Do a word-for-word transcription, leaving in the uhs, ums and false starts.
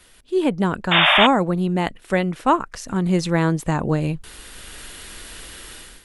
He had not gone far when he met Friend Fox on his rounds that way.